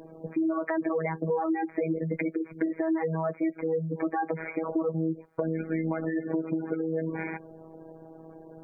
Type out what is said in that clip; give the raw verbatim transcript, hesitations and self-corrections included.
Принял контроль главной цели закрепить персональную ответственность депутатов всех уровней по взаимодействию с населением.